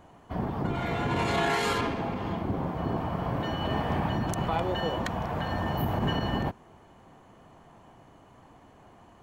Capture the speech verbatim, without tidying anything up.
five oh four.